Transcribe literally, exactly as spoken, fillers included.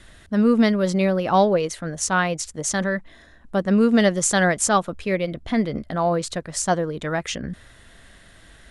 The movement was nearly always from the sides to the center, but the movement of the center itself appeared independent and always took a southerly direction.